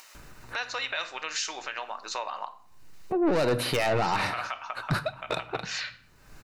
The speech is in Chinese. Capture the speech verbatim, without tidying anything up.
那做一百个俯卧撑是十五分钟嘛，就做完了。我的天哪！